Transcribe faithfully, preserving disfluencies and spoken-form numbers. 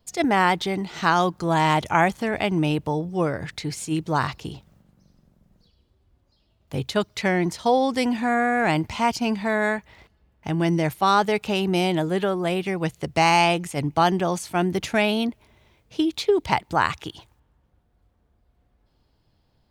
Just imagine how glad Arthur and Mabel were to see Blackie. They took turns holding her and petting her, and when their father came in a little later with the bags and bundles from the train, he too pet Blackie.